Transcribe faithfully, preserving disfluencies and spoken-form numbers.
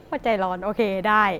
ว่าใจร้อนโอเคได้